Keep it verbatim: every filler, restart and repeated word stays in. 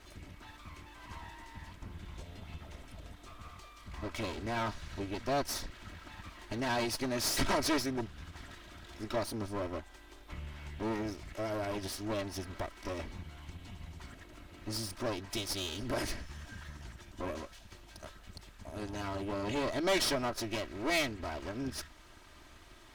Okay, now we get that. And now he's gonna start chasing the, the customer forever. Uh, he just lands his butt there. This is quite dizzying, but whatever. And now we go here and make sure not to get ran by them.